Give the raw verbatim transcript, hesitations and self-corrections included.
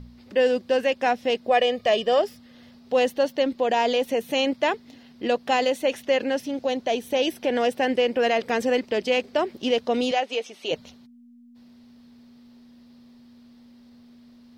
Productos de café cuarenta y dos, puestos temporales sesenta, locales externos cincuenta y seis que no están dentro del alcance del proyecto y de comidas diecisiete.